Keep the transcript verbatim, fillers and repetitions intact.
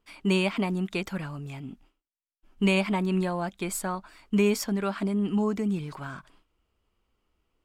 내 하나님께 돌아오면 내 하나님 여호와께서 내 손으로 하는 모든 일과